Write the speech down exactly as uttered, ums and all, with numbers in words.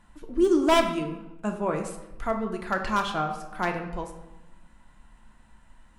"We love you!" a voice, probably Kartashev's, cried impulsively.